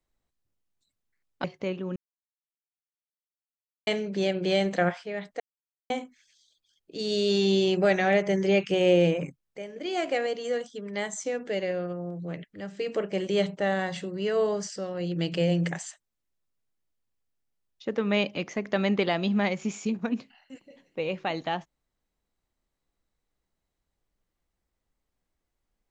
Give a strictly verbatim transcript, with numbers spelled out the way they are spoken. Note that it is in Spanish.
este lunes? Bien, bien, bien, trabajé bastante y bueno, ahora tendría que tendría que haber ido al gimnasio, pero bueno, no fui porque el día está lluvioso y me quedé en casa. Yo tomé exactamente la misma decisión. Pegué faltas.